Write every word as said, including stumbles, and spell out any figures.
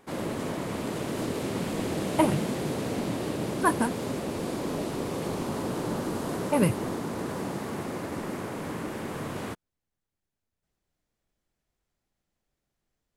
Evet. Hı hı. Evet.